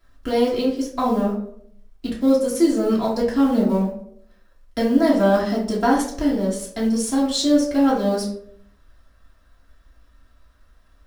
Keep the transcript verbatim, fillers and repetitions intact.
played in his honor. It was the season of the carnival, and never had the vast palace and the sumptuous gardens